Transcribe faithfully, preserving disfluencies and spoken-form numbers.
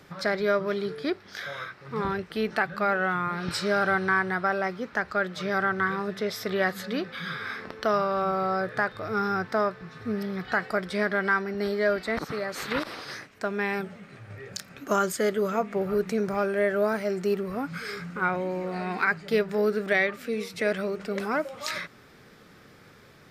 चारियो बोली कि कि ताकर झीर ना नेबा लगी ताकर झीर ना होचे श्रियाश्री तो ताक तो ताकर झीर नाम नहीं जाऊचे श्रियाश्री। तो मैं भल से रुह बहुत ही भल रे रुह हेल्दी रुह आउ आगे बहुत ब्राइट फ्यूचर हो तुम।